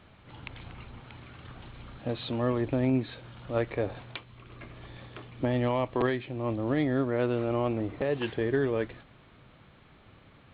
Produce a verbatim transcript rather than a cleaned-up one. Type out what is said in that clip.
Has some early things like a manual operation on the wringer rather than on the agitator, like